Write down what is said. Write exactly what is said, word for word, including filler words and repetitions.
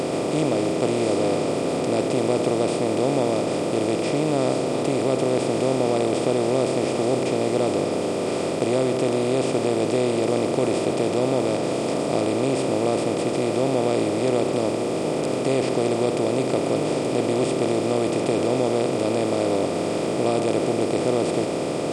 imaju prijave na tim vatrogasnim domova, jer većina tih vatrogasnih domova je u stvari u vlasništvu općine i gradova. Prijavitelji jesu D V D jer oni koriste te domove, ali mi smo vlasnici tih domova i vjerojatno teško ili gotovo nikako ne bi uspjeli obnoviti te domove da nema evo, Vlade Republike Hrvatske